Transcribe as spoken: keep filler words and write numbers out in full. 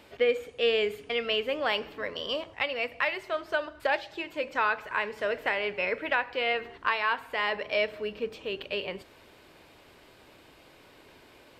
This is an amazing length for me. Anyways, I just filmed some such cute TikToks. I'm so excited, very productive. I asked Seb if we could take a Instagram